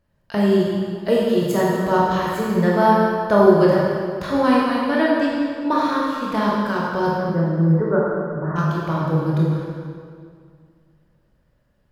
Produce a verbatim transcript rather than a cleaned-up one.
ꯑꯩ ꯑꯩꯒꯤ ꯏꯆꯥꯅꯨꯄꯥ ꯐꯥꯖꯤꯟꯅꯕ ꯇꯧꯕꯗ ꯊꯋꯥꯏ ꯋꯥꯏ ꯃꯔꯝꯗꯤ ꯃꯍꯥꯛ ꯍꯤꯗꯥꯛ ꯀꯥꯞꯄ ꯀꯤꯔꯝꯃꯤ ꯑꯗꯨꯒ ꯃꯍꯥꯛꯀꯤ ꯄꯥꯝꯕꯣꯝ ꯑꯗꯨ